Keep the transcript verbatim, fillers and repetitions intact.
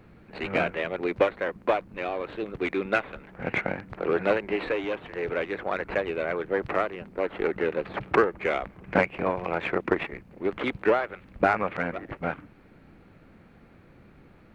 See, right. Goddammit, we bust our butt, and they all assume that we do nothing. That's right. But there was nothing to say yesterday, but I just want to tell you that I was very proud of you and thought you did a superb job. Thank you all, and I sure appreciate it. We'll keep driving. Bye, my friend. Bye. Bye.